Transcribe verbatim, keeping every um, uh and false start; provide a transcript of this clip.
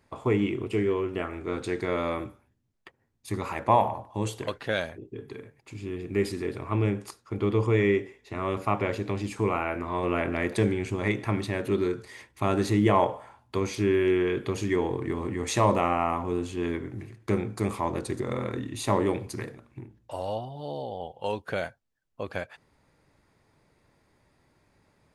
会议，我就有两个这个这个海报 poster，OK，对对对，就是类似这种，他们很多都会想要发表一些东西出来，然后来来证明说，嘿，他们现在做的发的这些药都是都是有有有效的啊，或者是更更好的这个效用之类的。嗯，哦，OK，OK，